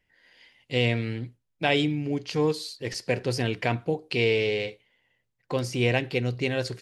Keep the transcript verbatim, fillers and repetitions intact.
Em, hay muchos expertos en el campo que consideran que no tiene la